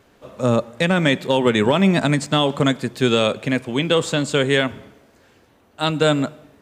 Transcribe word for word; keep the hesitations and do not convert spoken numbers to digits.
uh, Animate already running, and it's now connected to the Kinect for Windows sensor here. And then